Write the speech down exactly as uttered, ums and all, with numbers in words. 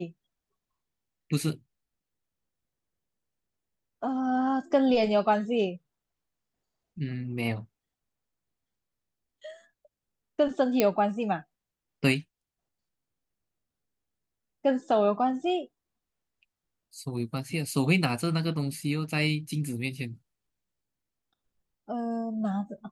不是，呃，跟脸有关系，嗯，没有，跟身体有关系嘛，对，跟手有关系，手有关系啊，手会拿着那个东西又在镜子面前，呃，拿着